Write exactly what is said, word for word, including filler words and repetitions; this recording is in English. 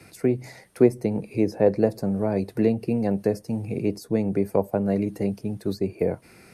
tree, twisting his head left and right, blinking and testing its wings before finally taking to the air.